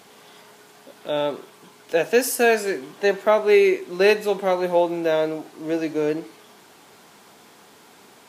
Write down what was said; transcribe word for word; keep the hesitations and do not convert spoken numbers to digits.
Um, at this size, they're probably lids will probably hold them down really good.